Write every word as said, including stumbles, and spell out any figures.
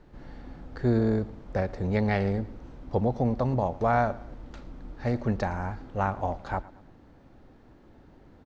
คือแต่ถึงยังไงผมก็คงต้องบอกว่าให้คุณจ๋าลาออกครับ